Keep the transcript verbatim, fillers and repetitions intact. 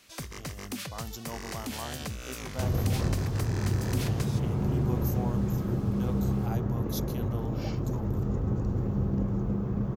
in Barnes and Noble online in paperback form, and in ebook form through Nook, iBooks, Kindle, and Kobo.